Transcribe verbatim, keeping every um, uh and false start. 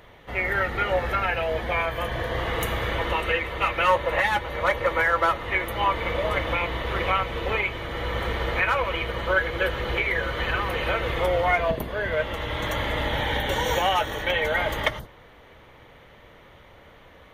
You're here in the middle of the night all the time. I thought maybe something else had happened. I come there about two o'clock in the morning, about three times a week. And I don't even friggin' miss it here, man. I don't even, I just roll right all through it. This is odd for me, right?